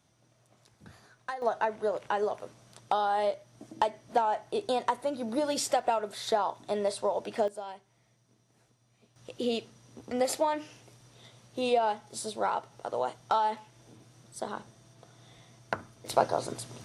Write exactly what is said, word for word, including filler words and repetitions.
I love, I really, I love him. Uh, I thought, and I think he really stepped out of his shell in this role because uh, he, in this one, he, uh, this is Rob, by the way. Uh, so hi. It's my cousins.